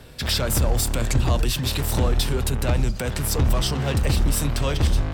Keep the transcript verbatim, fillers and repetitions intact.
Scheiße aufs Battle, hab ich mich gefreut, hörte deine Battles und war schon halt echt mies enttäuscht.